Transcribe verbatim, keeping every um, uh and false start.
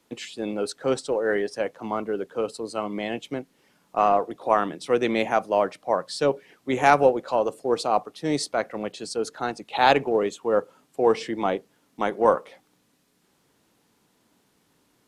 interested in those coastal areas that come under the coastal zone management uh, requirements, or they may have large parks. So we have what we call the forest opportunity spectrum, which is those kinds of categories where forestry might, might work.